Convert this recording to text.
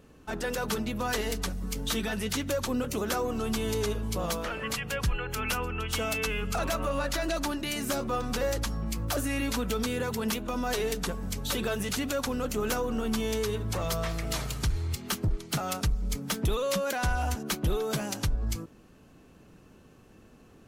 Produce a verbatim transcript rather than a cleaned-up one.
Atanga kundipa ega Shikanzitipe kunotola unonyepa Akapa vatanga kundiza pambeta Asiri kutomira kundipa maeda Shikanzitipe kunotola unonyepa ah, Dora, Dora